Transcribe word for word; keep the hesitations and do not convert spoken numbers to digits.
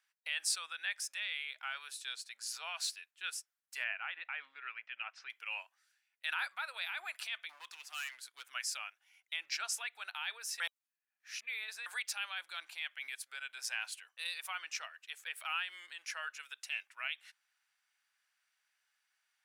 And so the next day, I was just exhausted, just dead. I, did, I literally did not sleep at all. And I, by the way, I went camping multiple times with my son, and just like when I was hit, every time I've gone camping, it's been a disaster. If I'm in charge, if if I'm in charge of the tent, right?